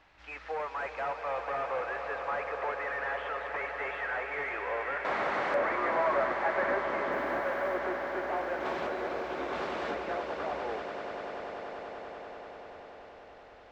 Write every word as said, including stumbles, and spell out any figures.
Key four, Mike Alpha Bravo. This is Mike aboard the International Space Station. I hear you, over. Bring you over. Mike Alpha Bravo.